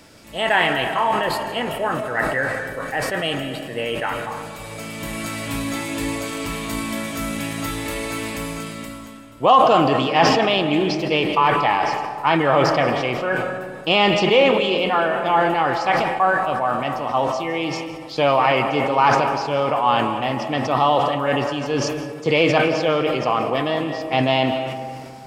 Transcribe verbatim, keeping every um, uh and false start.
And I am a columnist and forum director for S M A News Today dot com. Welcome to the S M A News Today podcast. I'm your host, Kevin Schaefer. And today we in our, are in our second part of our mental health series. So I did the last episode on men's mental health and rare diseases. Today's episode is on women's. And then